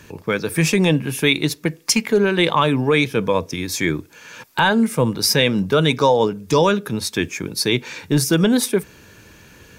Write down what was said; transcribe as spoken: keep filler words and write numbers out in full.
where the fishing industry is particularly irate about the issue. And from the same Donegal Doyle constituency is the Minister